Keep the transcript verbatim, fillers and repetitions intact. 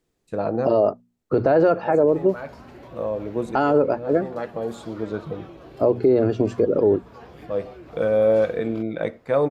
تسأل عنها. اه كنت عايز اقول لك حاجه عايز اتنقل برضو. معاك اه لجزء انا عايز تاني، اقول لك انا هتنقل حاجه. معاك معلش لجزء تاني. اوكي مفيش مشكله، اقول. طيب آه الاكونت